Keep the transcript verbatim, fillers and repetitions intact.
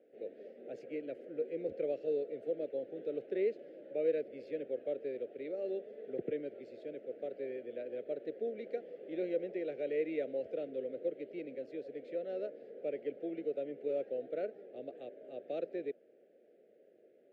Así que la, lo, hemos trabajado en forma conjunta los tres, va a haber adquisiciones por parte de los privados, los premios de adquisiciones por parte de, de, la, de la parte pública y lógicamente que las galerías mostrando lo mejor que tienen, que han sido seleccionadas para que el público también pueda comprar aparte de...